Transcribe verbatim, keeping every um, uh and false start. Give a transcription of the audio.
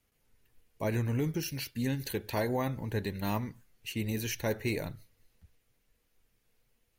Bei den Olympischen Spielen tritt Taiwan unter dem Namen „Chinesisch Taipeh“ an.